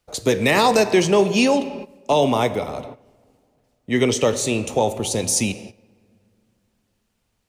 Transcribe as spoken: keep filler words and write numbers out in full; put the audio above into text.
But now that there's no yield, oh my God, you're going to start seeing twelve percent seed.